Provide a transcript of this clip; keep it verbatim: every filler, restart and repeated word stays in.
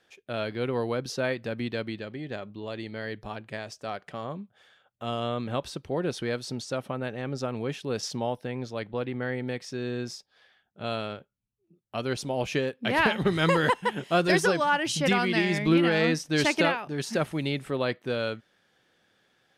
Uh, go to our website, w w w dot bloody married podcast dot com. Um, help support us. We have some stuff on that Amazon wish list, small things like Bloody Mary mixes, uh, other small shit. Yeah. I can't remember. Uh, there's there's like a lot of shit D V Ds, on there. Blu-rays. You know, there's stuff. There's stuff we need for like the